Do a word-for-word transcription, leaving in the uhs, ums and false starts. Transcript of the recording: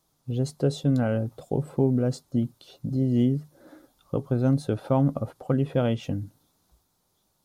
Gestational trophoblastic disease represents a form of proliferation.